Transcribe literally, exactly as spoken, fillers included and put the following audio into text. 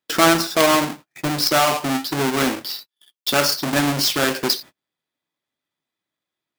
transform himself into the wind, just to demonstrate his